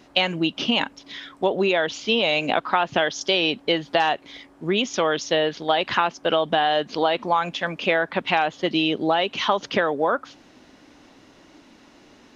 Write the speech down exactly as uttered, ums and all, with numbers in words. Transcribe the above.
and we can't. What we are seeing across our state is that resources like hospital beds, like long-term care capacity, like healthcare workforce